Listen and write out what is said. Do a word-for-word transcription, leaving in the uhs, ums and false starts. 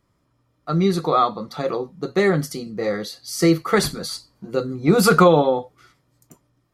A musical album titled "The Berenstein Bears Save Christmas: The Musical".